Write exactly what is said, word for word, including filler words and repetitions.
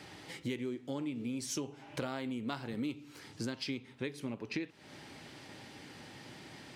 jer joj oni nisu trajni mahremi. Znači, rekli smo na početku,